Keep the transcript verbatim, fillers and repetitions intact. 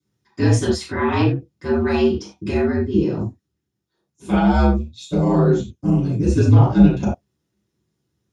Go subscribe, go rate, go review. Five stars only. This is not an